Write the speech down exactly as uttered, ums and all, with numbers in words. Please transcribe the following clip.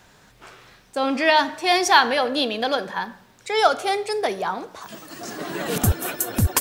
总之，天下没有匿名的论坛，只有天真的羊盘。